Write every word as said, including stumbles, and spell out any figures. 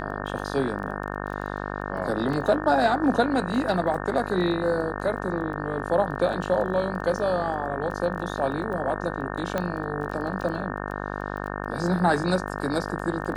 شخصيا يعني. اه كلم مكالمة يا عم، مكالمة دي انا بعت لك الكارت الفرح بتاعي ان شاء الله يوم كذا على الواتساب، بص عليه وهبعت لك اللوكيشن وتمام تمام. بحيث ان احنا عايزين ناس الناس كتير تبقى